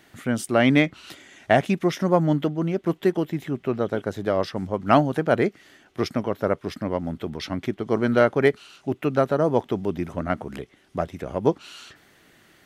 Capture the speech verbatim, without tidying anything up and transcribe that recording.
Conference লাইনে একই প্রশ্ন বা মন্তব্য নিয়ে প্রত্যেক অতিথি উত্তরদাতার কাছে যাওয়া সম্ভব নাও হতে পারে। প্রশ্নকর্তারা প্রশ্ন বা মন্তব্য সংক্ষিপ্ত করবেন দয়া করে। উত্তরদাতারাও বক্তব্য দীর্ঘ না করলে বাধিত হব।